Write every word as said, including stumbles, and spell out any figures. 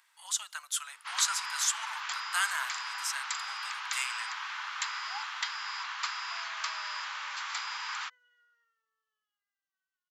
osoittanut sulle osa sitä surutta tänään, mitä sä et tuntenut eilen.